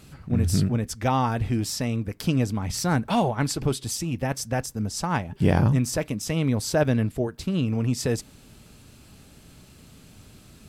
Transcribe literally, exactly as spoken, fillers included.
When mm-hmm. it's when it's God who's saying the king is my son, oh, I'm supposed to see that's that's the Messiah. Yeah. In Second Samuel seven and fourteen, when he says,